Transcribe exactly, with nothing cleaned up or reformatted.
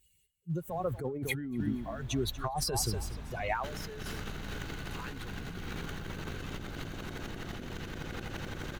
The thought of going through the arduous process of dialysis